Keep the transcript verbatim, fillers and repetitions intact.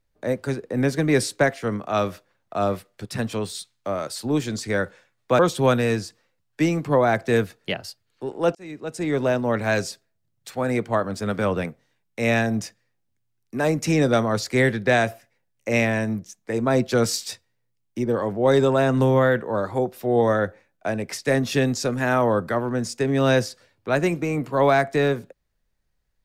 And, cause, and there's going to be a spectrum of, of potential uh, solutions here. But first one is being proactive. Yes. Let's say, let's say your landlord has twenty apartments in a building and nineteen of them are scared to death, and they might just either avoid the landlord or hope for an extension somehow or government stimulus. But I think being proactive